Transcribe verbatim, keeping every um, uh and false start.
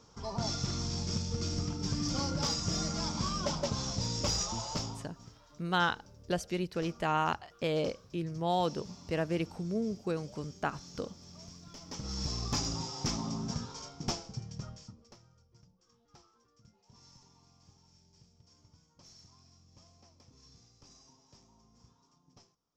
Ma la spiritualità è il modo per avere comunque un contatto.